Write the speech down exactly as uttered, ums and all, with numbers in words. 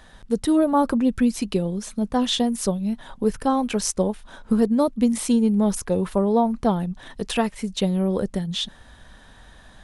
The two remarkably pretty girls, Natasha and Sonia, with Count Rostov, who had not been seen in Moscow for a long time, attracted general attention.